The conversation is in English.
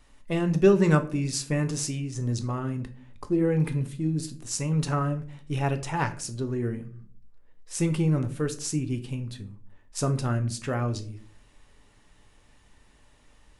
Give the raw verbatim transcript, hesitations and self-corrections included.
And building up these fantasies in his mind, clear and confused at the same time, he had attacks of delirium, sinking on the first seat he came to, sometimes drowsy,